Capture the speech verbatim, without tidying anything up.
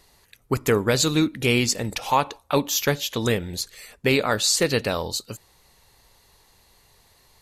With their resolute gaze and taut, outstretched limbs, they are citadels of